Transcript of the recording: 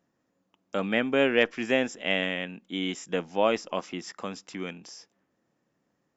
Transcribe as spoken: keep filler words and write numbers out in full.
A member represents and is the voice of his constituents.